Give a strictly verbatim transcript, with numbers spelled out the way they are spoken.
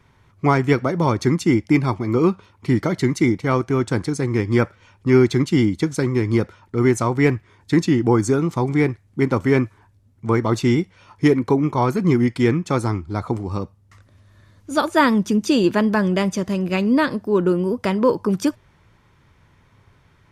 Ngoài việc bãi bỏ chứng chỉ tin học ngoại ngữ, thì các chứng chỉ theo tiêu chuẩn chức danh nghề nghiệp như chứng chỉ chức danh nghề nghiệp đối với giáo viên, chứng chỉ bồi dưỡng phóng viên, biên tập viên với báo chí, hiện cũng có rất nhiều ý kiến cho rằng là không phù hợp. Rõ ràng chứng chỉ văn bằng đang trở thành gánh nặng của đội ngũ cán bộ công chức.